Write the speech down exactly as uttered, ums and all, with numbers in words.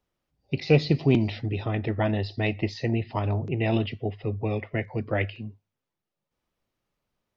Excessive wind from behind the runners made this semi-final ineligible for world record breaking.